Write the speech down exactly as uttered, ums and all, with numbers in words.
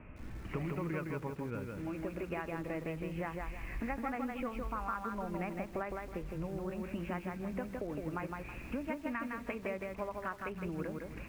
Então, muito obrigado pela oportunidade. Muito obrigada, André, desde já. André, quando a gente ouve falar do nome, né, complexo, ternura, enfim, já diz muita coisa, mas de onde é que nasce essa ideia de colocar ternura